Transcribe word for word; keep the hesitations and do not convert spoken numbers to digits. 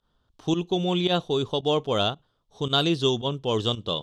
ফুলকুমলীয়া শৈশৱৰ পৰা সোণালী যৌৱন পৰ্যন্ত